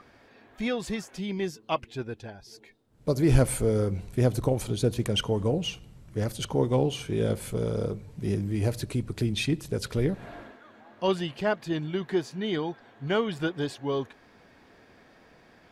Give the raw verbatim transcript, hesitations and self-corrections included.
feels his team is up to the task. But we have uh, we have the confidence that we can score goals. We have to score goals. We have uh, we, we have to keep a clean sheet. That's clear. Aussie captain Lucas Neal knows that this World